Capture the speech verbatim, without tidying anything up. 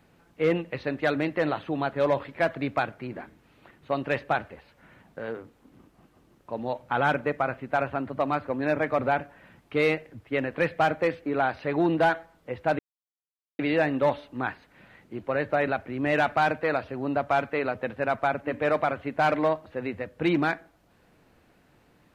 en, esencialmente en la suma teológica tripartida. Son tres partes. Eh, como alarde, para citar a Santo Tomás, conviene recordar que tiene tres partes y la segunda está dividida en dos más. Y por esto hay la primera parte, la segunda parte y la tercera parte, pero para citarlo se dice prima,